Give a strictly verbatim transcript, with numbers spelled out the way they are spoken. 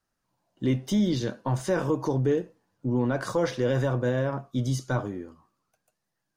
Les tiges en fer recourbé, où l'on accroche les réverbères, y disparurent.